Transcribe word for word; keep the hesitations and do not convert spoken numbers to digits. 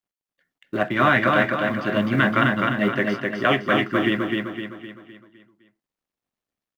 Läbi aegade on seda nime kandnud näiteks jalgpalliklubi.